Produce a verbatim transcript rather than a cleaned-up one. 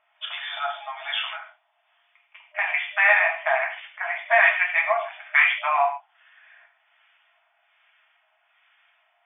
Ψηφίζει να συνομιλήσουμε. Καλησπέρα σας. Καλησπέρα σας. Εγώ σας ευχαριστώ.